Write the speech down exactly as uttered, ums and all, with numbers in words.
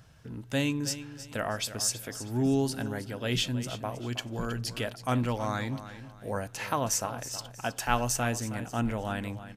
things. There are specific rules and regulations about which words get underlined or italicized. Italicizing and underlining